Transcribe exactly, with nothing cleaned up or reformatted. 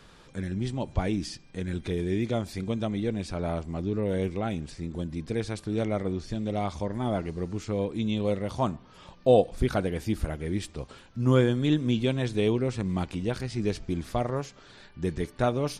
en el mismo país en el que dedican cincuenta millones a las Maduro Airlines, cincuenta y tres a estudiar la reducción de la jornada que propuso Íñigo Errejón, o, fíjate qué cifra que he visto, nueve mil millones de euros en maquillajes y despilfarros detectados